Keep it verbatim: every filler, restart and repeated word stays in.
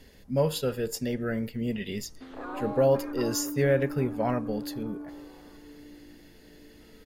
most of its neighboring communities, Gibraltar is theoretically vulnerable to